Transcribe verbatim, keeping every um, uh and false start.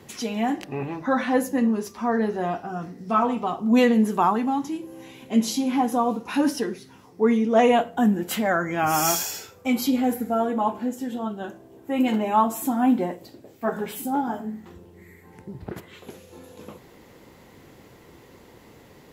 Jan, mm-hmm. her husband was part of the um, volleyball, women's volleyball team, and she has all the posters where you lay up on the chair, yeah. And she has the volleyball posters on the thing, and they all signed it for her son.